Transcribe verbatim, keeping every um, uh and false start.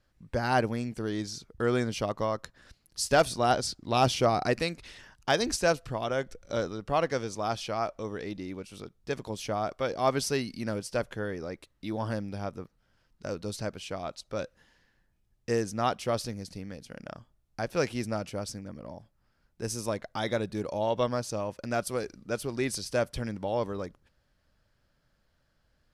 bad wing threes early in the shot clock. Steph's last last shot, I think I think Steph's product, uh, the product of his last shot over A D, which was a difficult shot, but obviously, you know, it's Steph Curry. Like, you want him to have the those type of shots, but is not trusting his teammates right now. I feel like he's not trusting them at all. This is like, I got to do it all by myself, and that's what that's what leads to Steph turning the ball over. Like,